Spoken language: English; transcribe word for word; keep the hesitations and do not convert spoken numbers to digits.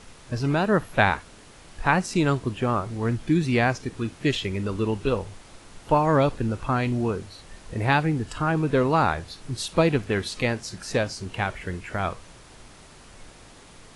As a matter of fact, Patsy and Uncle John were enthusiastically fishing in the Little Bill, far up in the pine woods, and having the time of their lives in spite of their scant success in capturing trout.